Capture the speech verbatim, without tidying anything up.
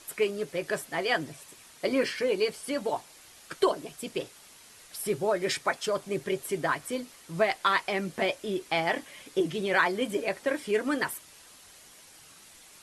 неприкосновенности лишили всего. Кто я теперь? Всего лишь почетный председатель вэ а эм пэ и эр и генеральный директор фирмы НАС.